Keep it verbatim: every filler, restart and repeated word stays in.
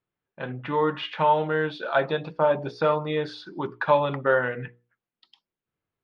And George Chalmers identified the Celneus with Cullen Burn.